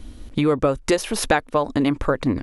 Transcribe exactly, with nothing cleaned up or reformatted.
You are both disrespectful and impertinent.